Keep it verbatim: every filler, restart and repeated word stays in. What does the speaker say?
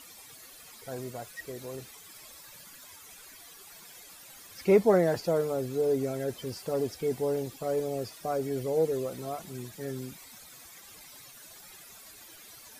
Try to be back to skateboarding. Skateboarding I started when I was really young. I just started skateboarding probably when I was five years old or whatnot, and, and